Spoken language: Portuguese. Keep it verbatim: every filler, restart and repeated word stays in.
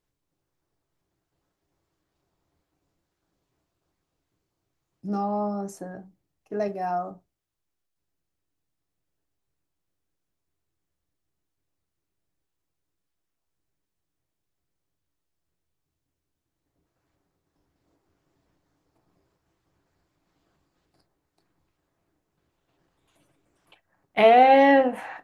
Nossa, que legal. É,